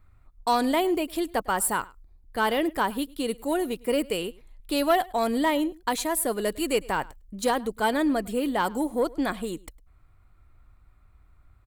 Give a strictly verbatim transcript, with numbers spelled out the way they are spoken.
Online देखील तपासा, कारण काही किरकोळ विक्रेते केवळ ऑनलाईन अशा सवलती देतात ज्या दुकानांमध्ये लागू होत नाहीत.